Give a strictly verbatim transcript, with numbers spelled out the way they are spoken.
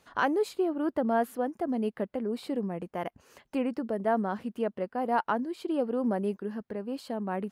ಅನುಶ್ರೀ ಅವರು ತಮ್ಮ ಸ್ವಂತ ಮನೆ ಕಟ್ಟಲು ಶುರು ಮಾಡಿದ್ದಾರೆ. ತಿಳಿದು ಬಂದ ಮಾಹಿತಿಯ ಪ್ರಕಾರ ಅನುಶ್ರೀ ಅವರು ಮನೆ ಗೃಹ ಪ್ರವೇಶ ಮಾಡಿದ